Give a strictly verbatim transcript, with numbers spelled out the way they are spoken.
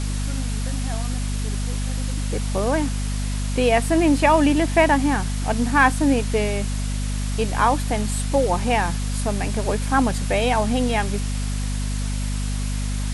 Det prøver jeg. Det er sådan en sjov lille fætter her, og den har sådan et, øh, et afstandsspor her, som man kan rykke frem og tilbage, afhængig af om vi